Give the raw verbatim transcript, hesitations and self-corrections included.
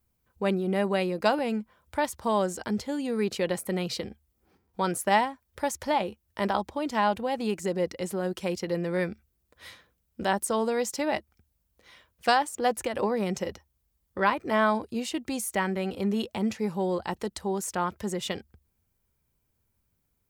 When you know where you're going, press pause until you reach your destination. Once there, press play, and I'll point out where the exhibit is located in the room. That's all there is to it. First, let's get oriented. Right now, you should be standing in the entry hall at the tour start position.